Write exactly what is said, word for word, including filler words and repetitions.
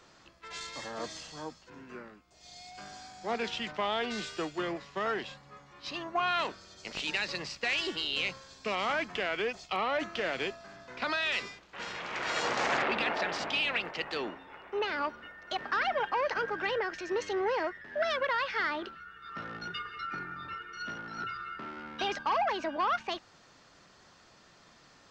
Appropriate. What if she finds the will first? She won't. If she doesn't stay here. I get it. I get it. Come on. We got some scaring to do. Now, if I were old Uncle Greymouse's missing will, where would I hide? There's always a wall safe.